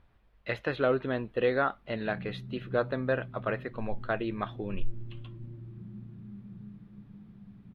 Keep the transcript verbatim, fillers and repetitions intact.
Esta es la última entrega en la que Steve Guttenberg aparece como Cary Mahoney.